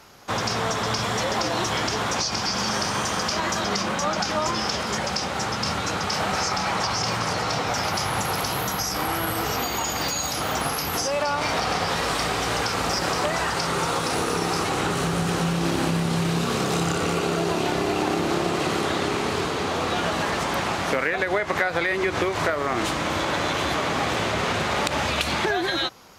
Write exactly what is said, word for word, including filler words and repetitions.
Sonríele, güey, porque va a salir en YouTube, cabrón.